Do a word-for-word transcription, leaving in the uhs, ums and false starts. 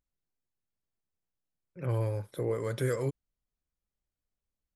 哦，我我对欧